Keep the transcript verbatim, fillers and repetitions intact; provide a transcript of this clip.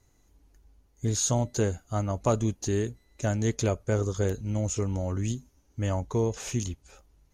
Il sentait, à n'en pas douter, qu'un éclat perdrait non seulement lui, mais encore Philippe.